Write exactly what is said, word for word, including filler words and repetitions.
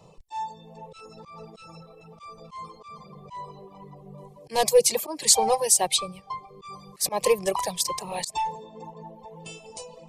На твой телефон пришло новое сообщение. Посмотри, вдруг там что-то важное.